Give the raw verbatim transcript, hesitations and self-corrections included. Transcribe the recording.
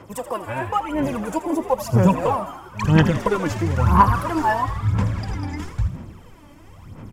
무조건 콩밥 있는데도 무조건 솥밥 시켜요. 저녁에 끓여만 시키고. 아, 그런가요?